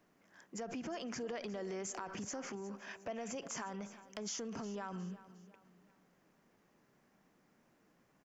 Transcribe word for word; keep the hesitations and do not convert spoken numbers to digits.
The people included in the list are Peter Fu, Benedict Tan, and Soon Peng Yam.